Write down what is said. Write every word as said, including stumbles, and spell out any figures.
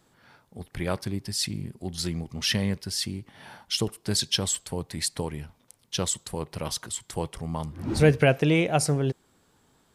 от приятелите си, от взаимоотношенията си, защото те са част от твоята история, част от твоят разказ, от твоят роман. Здравейте, приятели, аз съм Валентин.